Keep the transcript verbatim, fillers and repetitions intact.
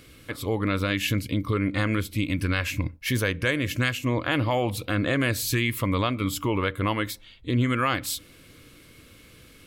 rights organisations including Amnesty International. She's a Danish national and holds an M S c from the London School of Economics in Human Rights.